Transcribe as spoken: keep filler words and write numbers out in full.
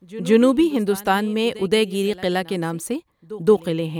جنوبی ہندوستان میں ادے گیری قلعہ کے نام سے دو قلعے ہیں۔